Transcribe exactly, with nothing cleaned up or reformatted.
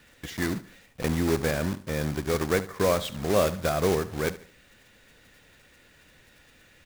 issue and U of M, and to go to red cross blood dot org, red